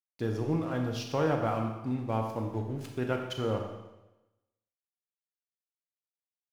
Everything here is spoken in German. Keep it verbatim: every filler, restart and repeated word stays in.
Der Sohn eines Steuerbeamten war von Beruf Redakteur.